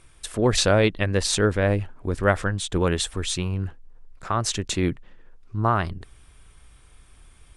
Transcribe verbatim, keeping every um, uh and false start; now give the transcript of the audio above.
Foresight and this survey, with reference to what is foreseen, constitute mind.